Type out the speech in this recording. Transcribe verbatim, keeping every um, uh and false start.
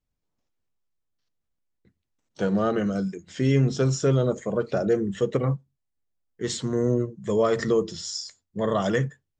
تمام يا معلم، في مسلسل انا اتفرجت عليه من فترة اسمه ذا وايت لوتس، مر عليك؟